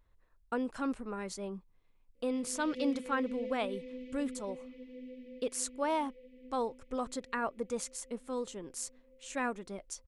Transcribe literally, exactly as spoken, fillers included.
uncompromising, in some indefinable way, brutal. Its square bulk blotted out the disk's effulgence, shrouded it.